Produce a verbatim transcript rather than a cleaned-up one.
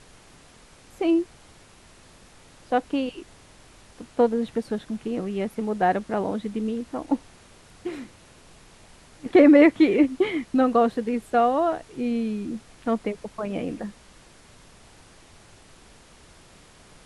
Sim, só que t- todas as pessoas com quem eu ia se mudaram pra longe de mim, então fiquei meio que não gosto de ir só e não tenho companhia ainda.